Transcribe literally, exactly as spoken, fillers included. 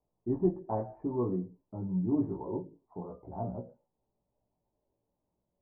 Is it actually unusual for a planet?